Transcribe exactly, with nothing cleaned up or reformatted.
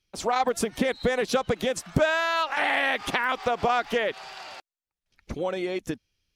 Robertson can't finish up against Bell and count the bucket. twenty-eight to